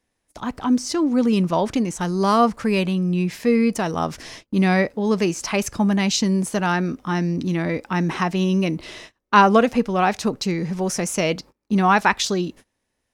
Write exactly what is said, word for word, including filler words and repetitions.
I, I'm still really involved in this. I love creating new foods. I love, you know, all of these taste combinations that I'm, I'm, you know, I'm having. And a lot of people that I've talked to have also said, you know, I've actually